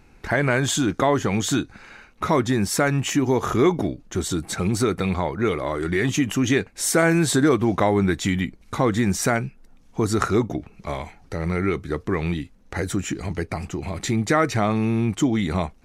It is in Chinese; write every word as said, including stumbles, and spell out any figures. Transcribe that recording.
台南市、高雄市靠近山区或河谷就是橙色灯号热了啊，有连续出现三十六度高温的几率。靠近山或是河谷啊，当然那个热比较不容易排出去，然后被挡住哈，请加强注意哈。